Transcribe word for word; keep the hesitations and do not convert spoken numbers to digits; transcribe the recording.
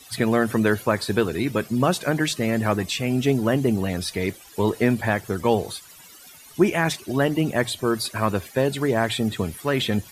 can learn from their flexibility, but must understand how the changing lending landscape will impact their goals. We asked lending experts how the Fed's reaction to inflation